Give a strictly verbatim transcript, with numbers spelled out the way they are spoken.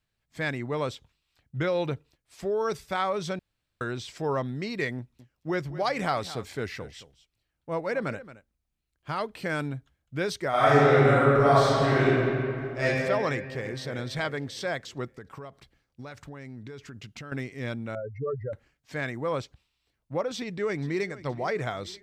Fani Willis, billed four thousand dollars for a meeting with, with White House, House officials. officials. Well, wait a minute. Wait a minute. How can this guy who never prosecuted a felony case and is having sex with the corrupt left-wing district attorney in uh, Georgia, Fani Willis, what is he doing meeting at the White House